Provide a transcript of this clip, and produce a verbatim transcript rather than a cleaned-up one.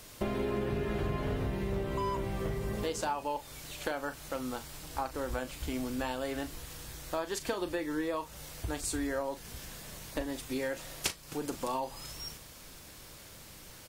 Hey Salvo, it's Trevor from the Outdoor Adventure Team with Matt Laven. I uh, just killed a big Rio, nice three year old, ten inch beard with the bow.